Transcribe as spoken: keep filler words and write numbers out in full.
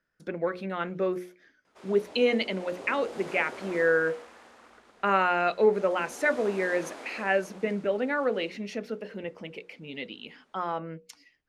been working on both within and without the gap year uh, over the last several years has been building our relationships with the Hoona Tlingit community. Um,